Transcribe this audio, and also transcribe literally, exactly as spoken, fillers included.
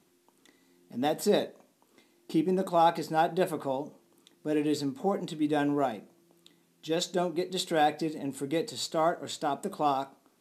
And that's it. Keeping the clock is not difficult, but it is important to be done right. Just don't get distracted and forget to start or stop the clock